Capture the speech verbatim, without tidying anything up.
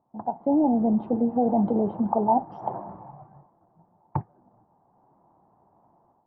puffing, and eventually her ventilation collapsed.